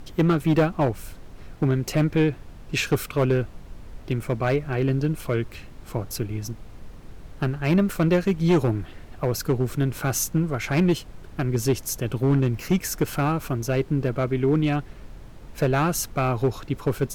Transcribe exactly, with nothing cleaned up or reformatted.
immer wieder auf, um im Tempel die Schriftrolle dem vorbeieilenden Volk vorzulesen. An einem von der Regierung ausgerufenen Fasten, wahrscheinlich angesichts der drohenden Kriegsgefahr von Seiten der Babylonier, verlas Baruch die Prophe-